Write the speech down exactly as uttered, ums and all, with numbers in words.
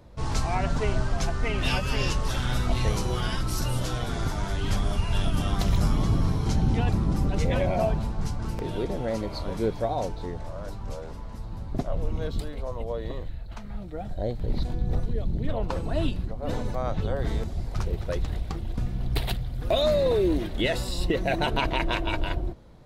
I seen, I seen, I seen, I seen. Good, that's yeah. good, Coach. Dude, we done ran into some good frogs here. I wouldn't miss these on the way in. I don't know, bro. Hey, we, we on the way. You'll have a fight there yet. They face. Oh, yes.